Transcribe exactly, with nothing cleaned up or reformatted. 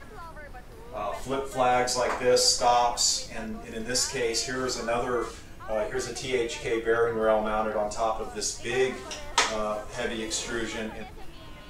uh, flip flags like this, stops, and, and in this case, here's another, uh, here's a T H K bearing rail mounted on top of this big uh, heavy extrusion.